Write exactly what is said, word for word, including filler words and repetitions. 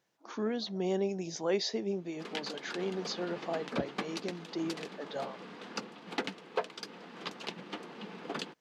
Crews manning these life-saving vehicles are trained and certified by Magen David Adom.